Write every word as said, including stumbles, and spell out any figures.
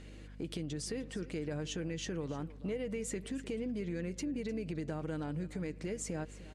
İkincisi, Türkiye ile haşır neşir olan, neredeyse Türkiye'nin bir yönetim birimi gibi davranan hükümetle siyasi